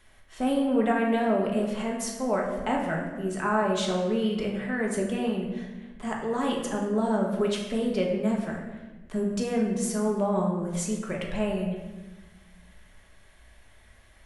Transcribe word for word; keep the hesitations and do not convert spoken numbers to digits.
Fain would I know if henceforth ever these eyes shall read in hers again that light of love which faded never, though dimmed so long with secret pain.